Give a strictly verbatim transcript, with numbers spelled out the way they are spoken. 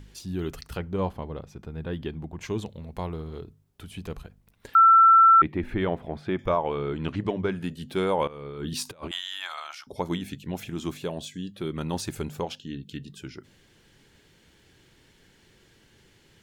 Si le Trick Track d'or, enfin voilà, cette année-là, il gagne beaucoup de choses. On en parle euh, tout de suite après. A été fait en français par euh, une ribambelle d'éditeurs, euh, Istari, euh, je crois, oui, effectivement, Philosophia ensuite. Euh, maintenant, c'est Funforge qui, qui édite ce jeu.